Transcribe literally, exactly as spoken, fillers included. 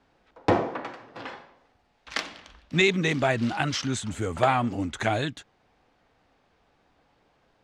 Neben den beiden Anschlüssen für warm und kalt